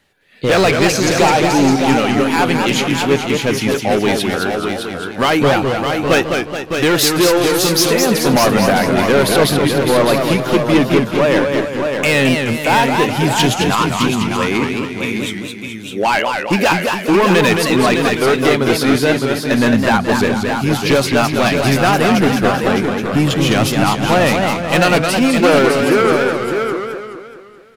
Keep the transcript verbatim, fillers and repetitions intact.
Yeah, like this is a guy who, you know, you're having issues with because he's always hurt, right? Yeah. But there's still some stands for Marvin Bagley. There are still some people who are like, he could be a good player. And the fact that he's just not being played is wild. He got four minutes in like the third game of the season, and then that was it. He's just not playing. He's not injured currently. He's just not playing. And on a team where you're